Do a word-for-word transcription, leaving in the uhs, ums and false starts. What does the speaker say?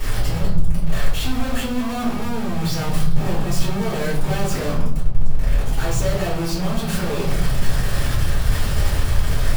She wrote from the wrong room herself with Mister Miller of Glasgow. I said I was not afraid.